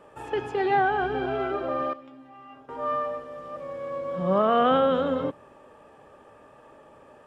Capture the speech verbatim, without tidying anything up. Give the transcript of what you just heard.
सचला